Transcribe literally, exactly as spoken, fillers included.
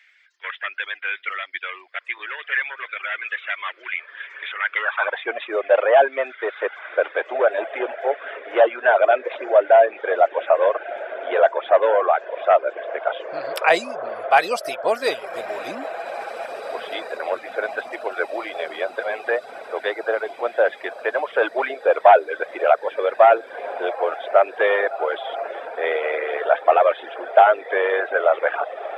constantemente dentro del ámbito educativo. Y luego tenemos lo que realmente se llama bullying, que son aquellas agresiones y donde realmente se perpetúa en el tiempo y hay una gran desigualdad entre el acosador y el acosado o la acosada en este caso. ¿Hay varios tipos de, de bullying? Pues sí, tenemos diferentes tipos de bullying, evidentemente. Lo que hay que tener en cuenta es que tenemos el bullying verbal, es decir, el acoso verbal, el constante, pues, eh, las palabras insultantes, las vejaciones